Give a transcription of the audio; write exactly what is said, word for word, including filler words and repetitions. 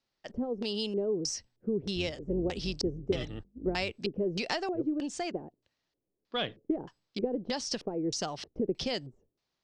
that tells me he knows who he is and what he just did, mm-hmm. right? Because you, otherwise you wouldn't say that. Right. Yeah. You got to justify yourself to the kids.